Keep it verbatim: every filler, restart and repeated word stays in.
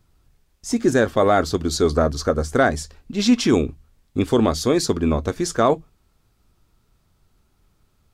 Se quiser falar sobre os seus dados cadastrais, digite um. Informações sobre nota fiscal.